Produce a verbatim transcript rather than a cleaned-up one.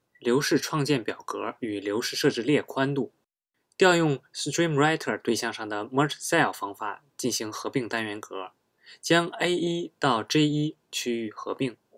流式创建表格与流式设置列宽度，调用 StreamWriter 对象上的 Merge Cell 方法进行合并单元格，将 A 一 到 J 一 区域合并。